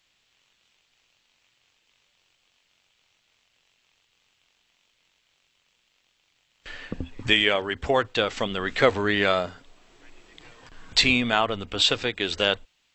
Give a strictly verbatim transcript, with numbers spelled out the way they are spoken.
The uh, report uh, from the recovery uh, team out in the Pacific is that